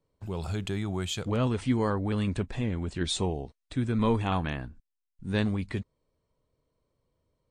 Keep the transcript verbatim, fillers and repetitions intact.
Well, who do you worship? Well, if you are willing to pay with your soul, to the Mohau man, then we could.